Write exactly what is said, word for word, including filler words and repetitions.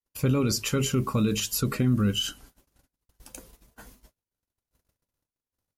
Fellow des Churchill College zu Cambridge.